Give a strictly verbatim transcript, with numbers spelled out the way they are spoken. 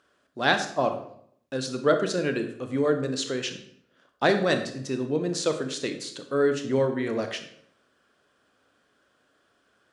Last autumn, as the representative of your administration, I went into the women's suffrage states to urge your re-election.